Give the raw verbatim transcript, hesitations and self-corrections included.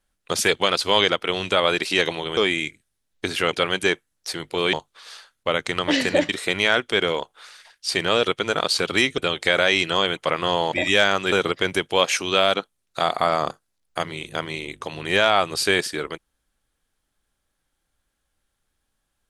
No sé, bueno, supongo que la pregunta va dirigida como que me y qué sé yo, eventualmente si me puedo ir no, para que no me estén en ir genial, pero si no, de repente no, ser rico, tengo que quedar ahí, ¿no? Para no lidiando y de repente puedo ayudar a, a, a mi, a mi comunidad, no sé, si de repente